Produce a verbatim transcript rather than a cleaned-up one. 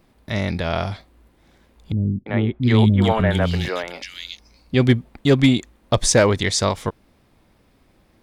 and uh, you know, you you, you won't end up enjoying it. You'll be you'll be upset with yourself for